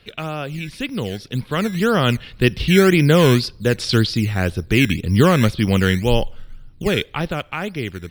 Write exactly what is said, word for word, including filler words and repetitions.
Uh, he signals in front of Euron that he already knows that Cersei has a baby. And Euron must be wondering, well, wait, I thought I gave her the